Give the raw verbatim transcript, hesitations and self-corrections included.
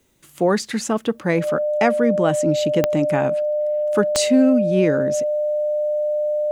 forced herself to pray for every blessing she could think of for two years.